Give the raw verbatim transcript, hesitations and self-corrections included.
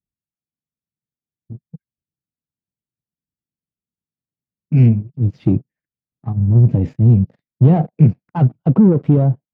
Mm, it's cheap. Um, what was I saying? Yeah, I, I grew up here.